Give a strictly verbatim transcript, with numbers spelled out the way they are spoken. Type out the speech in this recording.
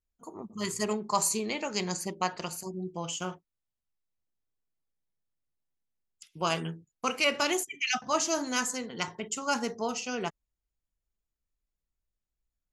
¿Cómo puede ser un cocinero que no sepa trozar un pollo? Bueno, porque parece que los pollos nacen, las pechugas de pollo, las